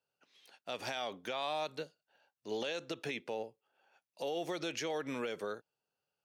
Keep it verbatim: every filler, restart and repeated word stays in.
of how God led the people over the Jordan River